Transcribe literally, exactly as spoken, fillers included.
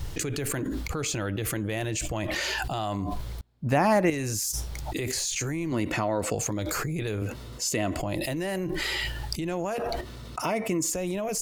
to a different person or a different vantage point. Um, that is extremely powerful from a creative standpoint. And then, you know what? I can say, you know what,